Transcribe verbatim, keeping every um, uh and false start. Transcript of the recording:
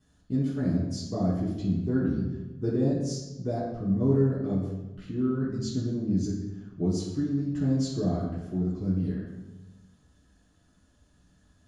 In France, by fifteen thirty, the dance, that promoter of pure instrumental music, was freely transcribed for the clavier.